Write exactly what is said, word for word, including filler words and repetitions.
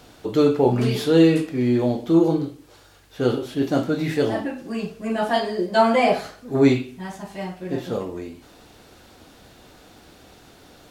Deux pour glisser, oui. Puis on tourne, c'est un peu différent. Un peu, oui, oui, mais enfin dans l'air. Oui. Là, ça fait un peu la. C'est ça, oui.